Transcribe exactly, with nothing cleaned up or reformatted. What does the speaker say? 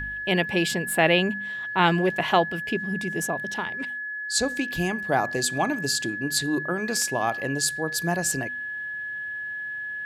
in a patient setting um, with the help of people who do this all the time. Sophie Kamprout is one of the students who earned a slot in the sports medicine